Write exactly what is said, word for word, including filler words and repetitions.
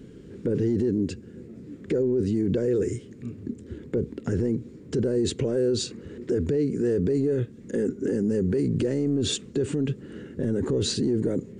but he didn't go with you daily. But I think today's players, they're big, they're bigger, and, and their big game is different. And of course, you've got